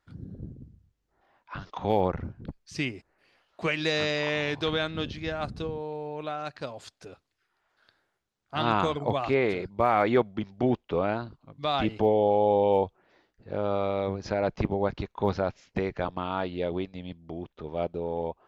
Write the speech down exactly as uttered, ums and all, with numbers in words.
Ancora. Sì, quelle Ancora. dove hanno girato Lara Croft. Ah, Angkor ok, Wat. bah, io mi butto, eh. Vai. Tipo, eh, sarà tipo qualche cosa azteca, maya, quindi mi butto, vado.